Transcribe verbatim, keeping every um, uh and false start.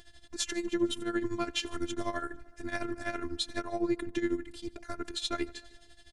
The stranger was very much on his guard, and Adam Adams had all he could do to keep out of his sight.